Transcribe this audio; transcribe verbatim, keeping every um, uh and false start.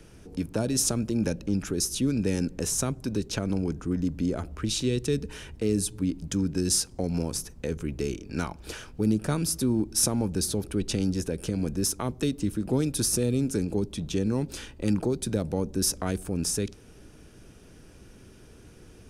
If that is something that interests you, then a sub to the channel would really be appreciated, as we do this almost every day. Now, when it comes to some of the software changes that came with this update, if we go into settings and go to general and go to the about this iPhone section,